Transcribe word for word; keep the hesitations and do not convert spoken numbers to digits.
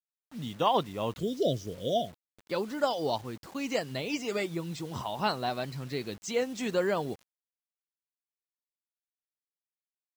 你到底要推荐谁呀？要知道我会推荐哪几位英雄好汉来完成这个艰巨的任务。